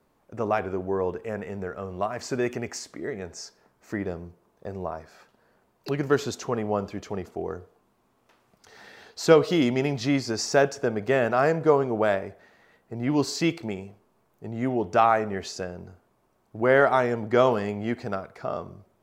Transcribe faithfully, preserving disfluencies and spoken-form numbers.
the light of the world and in their own life so they can experience freedom and life. Look at verses twenty-one through twenty-four. So he, meaning Jesus, said to them again, I am going away, and you will seek me, and you will die in your sin. Where I am going, you cannot come.